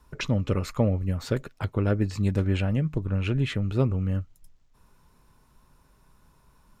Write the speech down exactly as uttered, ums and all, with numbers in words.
Społeczną troską o wniosek, a kulawiec z niedowierzaniem pogrążyli się w zadumie.